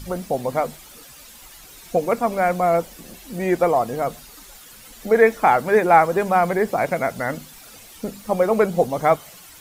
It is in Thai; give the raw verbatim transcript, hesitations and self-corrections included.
เป็นผมอะครับผมก็ทำงานมาดีตลอดนะครับไม่ได้ขาดไม่ได้ลาไม่ได้มาไม่ได้สายขนาดนั้นทำไมต้องเป็นผมอะครับ